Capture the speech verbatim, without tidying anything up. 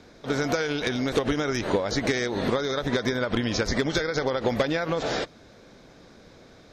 Presentar el, el, nuestro primer disco, así que Radiográfica tiene la primicia, así que muchas gracias por acompañarnos.